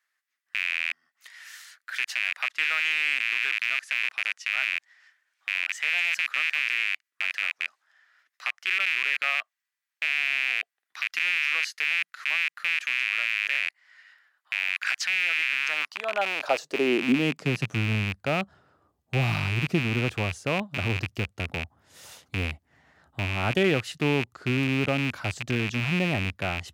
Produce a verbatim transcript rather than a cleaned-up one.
음, 그렇잖아요. 밥 딜런이 노벨 문학상도 받았지만 어, 세간에선 그런 평들이 많더라고요. 밥 딜런 노래가 어, 밥 딜런이 불렀을 때는 그만큼 좋은지 몰랐는데 어, 가창력이 굉장히 뛰어난 가수들이 리메이크해서 부르니까 와, 이렇게 노래가 좋았어? 라고 느꼈다고. 예, 어, 아델 역시도 그런 가수들 중 한 명이 아닐까 싶습니다.